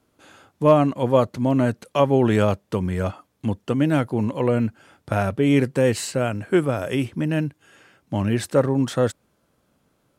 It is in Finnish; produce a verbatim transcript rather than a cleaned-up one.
vaan ovat monet avuliaattomia, mutta minä kun olen pääpiirteissään hyvä ihminen, monista runsaista